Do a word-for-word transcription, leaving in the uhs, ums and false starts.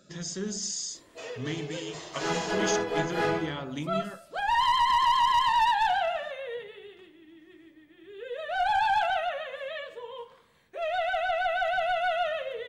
synthesis may be accomplished either via linear